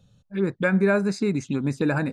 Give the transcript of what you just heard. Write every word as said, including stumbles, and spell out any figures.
Evet, ben biraz da şey düşünüyorum. Mesela hani